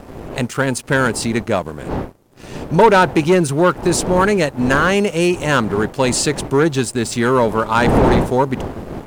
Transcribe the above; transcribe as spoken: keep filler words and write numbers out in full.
and transparency to government. MoDOT begins work this morning at nine a m to replace six bridges this year over I forty-four between